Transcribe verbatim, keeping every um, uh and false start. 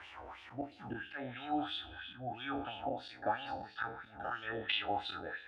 Beaucoup de Taurios moururent en conséquence de leur virus.